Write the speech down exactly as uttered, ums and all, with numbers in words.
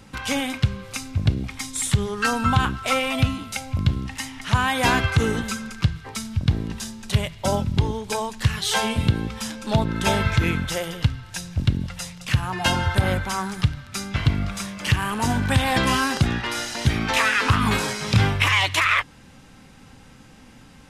けする前に早く手を動かし持ってきてカモンペーパーカモンペーパーカモン